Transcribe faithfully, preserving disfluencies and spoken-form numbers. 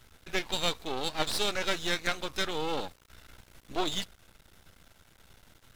될 것 같고, 앞서 내가 이야기한 것대로 뭐 이